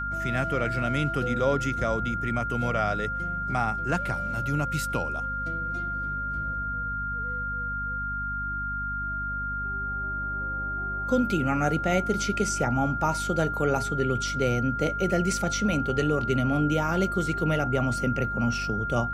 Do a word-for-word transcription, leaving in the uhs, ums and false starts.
Affinato ragionamento di logica o di primato morale, ma la canna di una pistola. Continuano a ripeterci che siamo a un passo dal collasso dell'Occidente e dal disfacimento dell'ordine mondiale così come l'abbiamo sempre conosciuto.